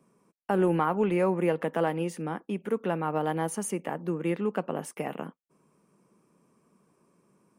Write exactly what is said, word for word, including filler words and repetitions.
Alomar volia obrir el catalanisme i proclamava la necessitat d'obrir-lo cap a l'esquerra.